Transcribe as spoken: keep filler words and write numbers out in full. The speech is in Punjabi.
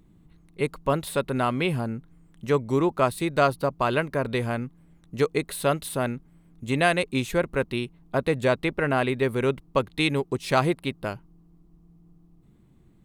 ਇੱਕ ਪੰਥ ਸਤਨਾਮੀ ਹਨ, ਜੋ ਗੁਰੂ ਘਾਸੀ ਦਾਸ ਦਾ ਪਾਲਣ ਕਰਦੇ ਹਨ, ਜੋ ਇੱਕ ਸੰਤ ਸਨ ਜਿਨ੍ਹਾਂ ਨੇ ਈਸ਼ਵਰ ਪ੍ਰਤੀ ਅਤੇ ਜਾਤੀ ਪ੍ਰਣਾਲੀ ਦੇ ਵਿਰੁੱਧ ਭਗਤੀ ਨੂੰ ਉਤਸ਼ਾਹਿਤ ਕੀਤਾ।